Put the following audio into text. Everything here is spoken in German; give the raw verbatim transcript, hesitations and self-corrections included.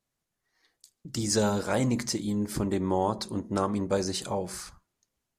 Dieser reinigte ihn von dem Mord und nahm ihn bei sich auf.